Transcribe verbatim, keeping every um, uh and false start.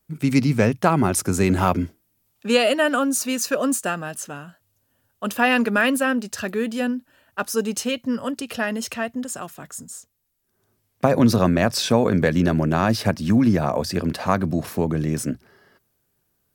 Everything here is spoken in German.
wie wir die Welt damals gesehen haben. Wir erinnern uns, wie es für uns damals war und feiern gemeinsam die Tragödien, Absurditäten und die Kleinigkeiten des Aufwachsens. Bei unserer Märzshow im Berliner Monarch hat Julia aus ihrem Tagebuch vorgelesen.